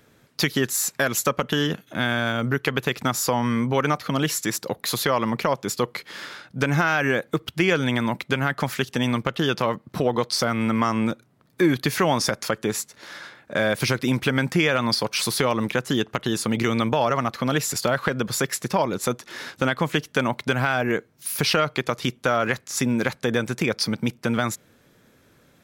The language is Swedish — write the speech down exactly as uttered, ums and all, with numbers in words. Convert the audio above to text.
Turkiets äldsta parti eh, brukar betecknas som både nationalistiskt och socialdemokratiskt, och den här uppdelningen och den här konflikten inom partiet har pågått sedan man utifrån sett faktiskt eh, försökte implementera någon sorts socialdemokrati, ett parti som i grunden bara var nationalistiskt. Det här skedde på sextiotalet, så att den här konflikten och det här försöket att hitta rätt, sin rätta identitet som ett mittenvänster